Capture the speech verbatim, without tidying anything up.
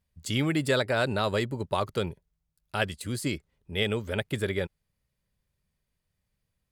జీమిడి జలగ నా వైపుకు పాకుతోంది. అది చూసి నేను వెనక్కి జరిగాను.